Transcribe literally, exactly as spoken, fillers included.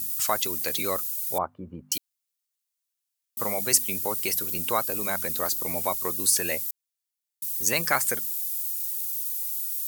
face ulterior o achiziție. Promovezi prin podcasturi din toată lumea pentru a-ți promova produsele. Zencastr